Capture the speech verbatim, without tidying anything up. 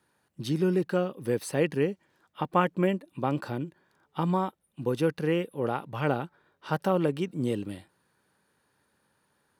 ᱡᱤᱞᱳ ᱞᱮᱠᱟ ᱳᱭᱮᱵᱽᱥᱟᱭᱤᱴ ᱨᱮ ᱮᱯᱟᱨᱴᱢᱮᱱᱴ ᱵᱟᱝᱠᱷᱟᱱ ᱟᱢᱟᱜ ᱵᱟᱡᱮᱴ ᱨᱮ ᱚᱲᱟᱜ ᱵᱷᱟᱲᱟ ᱦᱟᱛᱟᱣ ᱞᱟᱹᱜᱤᱫ ᱧᱮᱞ ᱢᱮ ᱾